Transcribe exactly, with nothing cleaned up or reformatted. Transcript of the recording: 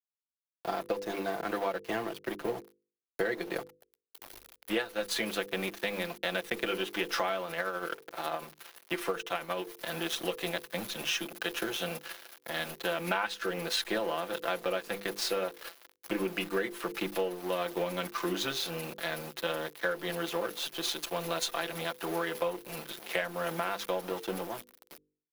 uh, built-in uh, underwater camera. It's pretty cool. Very good deal. Yeah, that seems like a neat thing, and, and I think it'll just be a trial and error um, your first time out, and just looking at things and shooting pictures and and uh, mastering the skill of it. I, but I think it's uh, it would be great for people uh, going on cruises and, and uh, Caribbean resorts. Just it's one less item you have to worry about, and camera and mask all built into one.